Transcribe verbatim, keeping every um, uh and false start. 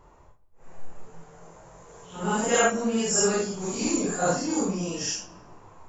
Она хотя бы умеет заводить будильник, а ты не умеешь.